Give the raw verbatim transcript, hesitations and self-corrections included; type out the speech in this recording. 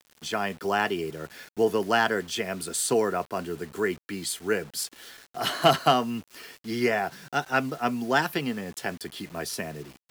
giant gladiator, while the latter jams a sword up under the great beast's ribs. Um, yeah, I, I'm I'm laughing in an attempt to keep my sanity.